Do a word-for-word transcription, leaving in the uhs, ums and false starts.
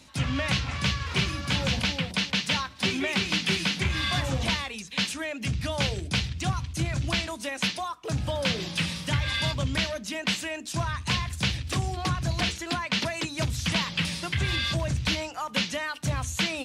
Trimmed in gold, dark tint windows and sparkling bold. Dice for the mirror, Jensen triax. Through modulation like Radio Shack. The B-boy's king of the downtown scene.